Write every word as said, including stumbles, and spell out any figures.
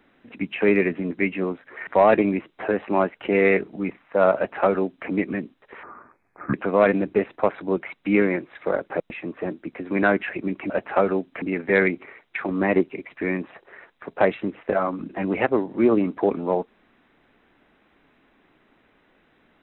to be treated as individuals, providing this personalised care with uh, a total commitment to providing the best possible experience for our patients, and because we know treatment can a total can be a very traumatic experience for patients, um, and we have a really important role